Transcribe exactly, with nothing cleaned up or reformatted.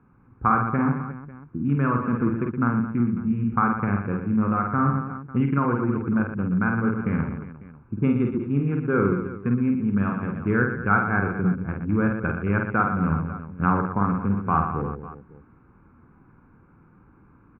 podcast. The email is simply six nine two d podcast at gmail dot com, and you can always leave us a message on the Mattermost channel. If you can't get to any of those, send me an email at derek dot addison at u s dot a f dot mil, and I'll respond as soon as possible.